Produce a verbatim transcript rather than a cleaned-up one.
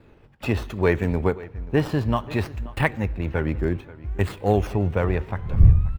just waving the whip. This is not just technically very good, it's also very effective.